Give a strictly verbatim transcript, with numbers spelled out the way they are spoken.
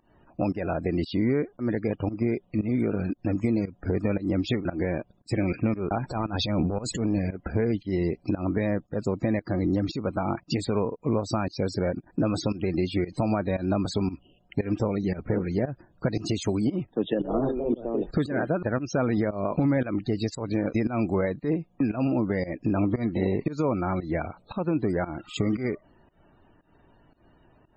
옹게라 데니시유 아메리카 동기 뉴욕 남기네 베드라 냠시블랑게 지령 누르라 자나신 모스네 베기 남베 베조테네 칸 냠시바다 지소로 로사처스레 남솜데 리주 토마데 남솜 이름토리야 페브리야 같은지 쇼이 소잖아 소잖아다 드럼살이야 오메람 계지 소진 디난고에데 남오베 남벤데 조조나리야 하던도야 숑게